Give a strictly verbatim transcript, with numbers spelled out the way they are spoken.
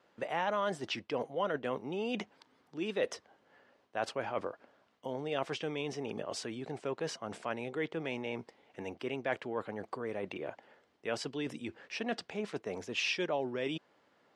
The add-ons that you don't want or don't need, leave it. That's why Hover only offers domains and emails, so you can focus on finding a great domain name and then getting back to work on your great idea. They also believe that you shouldn't have to pay for things that should already